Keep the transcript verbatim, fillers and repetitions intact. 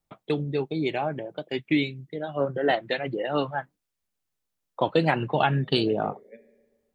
tập trung vô cái gì đó để có thể chuyên cái đó hơn để làm cho nó dễ hơn anh. Còn cái ngành của anh thì ờ,